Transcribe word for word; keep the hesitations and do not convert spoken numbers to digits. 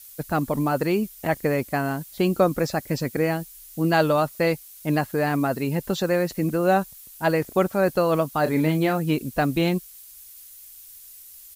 están por Madrid, ya que de cada cinco empresas que se crean, una lo hace en la ciudad de Madrid. Esto se debe sin duda al esfuerzo de todos los madrileños y también